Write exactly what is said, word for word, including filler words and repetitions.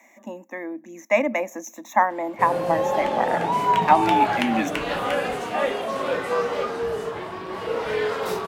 looking through these databases to determine how diverse they were. How many images?